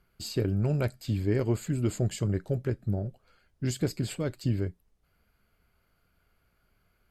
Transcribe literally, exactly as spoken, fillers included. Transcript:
logiciel non activé refuse de fonctionner complètement jusqu'à ce qu'il soit activé.